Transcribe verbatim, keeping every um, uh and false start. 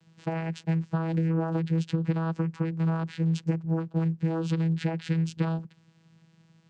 Facts and find a urologist who can offer treatment options that work when pills and injections don't.